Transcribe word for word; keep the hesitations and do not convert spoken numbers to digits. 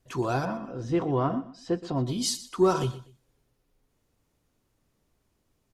Thouars zéro un sept cent dix Thoiry